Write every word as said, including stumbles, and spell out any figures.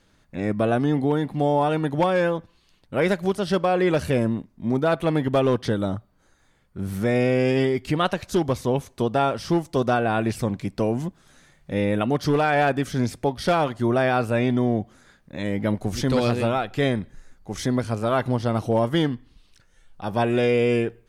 בלמים גרועים כמו ארי מגווייר, ראית קבוצה שבאה להילחם, מודעת למגבלות שלה, וכמעט הקצו בסוף, תודה, שוב תודה לאליסון כי טוב, למרות שאולי היה עדיף שנספוג שער, כי אולי אז היינו גם כובשים בחזרה, כן, כובשים בחזרה כמו שאנחנו אוהבים, אבל